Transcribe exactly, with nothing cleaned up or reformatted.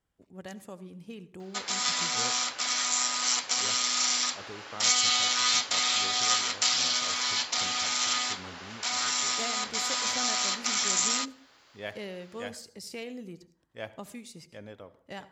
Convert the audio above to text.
hvordan får vi en hel dose ud af det? Ja. ja, og det er ikke bare kontakt til sin krop. Jo, det er det også, men altså også kontakt til noget lignende. Ja, men det er sådan, at der ligesom bliver hele, ja. øh, både ja. sjæleligt ja. og fysisk. Ja, netop. Ja.